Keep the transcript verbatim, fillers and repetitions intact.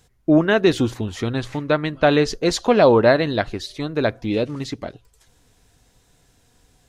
Una de sus funciones fundamentales es colaborar en la gestión de la actividad municipal.